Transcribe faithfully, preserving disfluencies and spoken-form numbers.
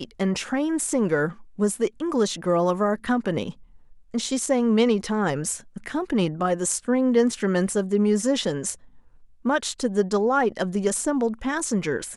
and trained singer was the English girl of our company. She sang many times, accompanied by the stringed instruments of the musicians, much to the delight of the assembled passengers.